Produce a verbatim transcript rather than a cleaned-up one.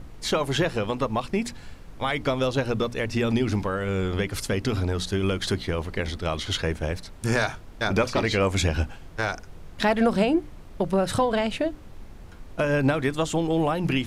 iets over zeggen, want dat mag niet. Maar ik kan wel zeggen dat R T L Nieuws een paar uh, week of twee terug een heel stu- leuk stukje over kerncentrales geschreven heeft. Ja, ja dat precies. Kan ik erover zeggen. Ja. Ga je er nog heen? Op uh, schoolreisje? Uh, nou, dit was een online brief